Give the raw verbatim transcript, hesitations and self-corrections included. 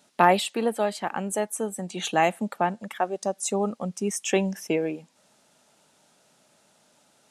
Beispiele solcher Ansätze sind die Schleifenquantengravitation und die Stringtheorie.